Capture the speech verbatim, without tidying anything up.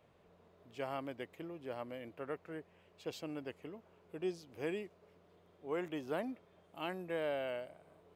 जहाँ आम देखिलु जहाँ आम इंट्रोडक्टरी सेशन में देखिलु it is very well designed and